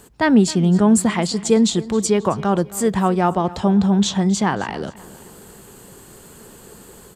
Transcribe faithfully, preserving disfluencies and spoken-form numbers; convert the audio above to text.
但米其林公司还是坚持不接广告的自掏腰包，通通撑下来了。